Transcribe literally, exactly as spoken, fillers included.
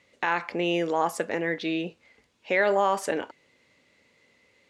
acne, loss of energy, hair loss, and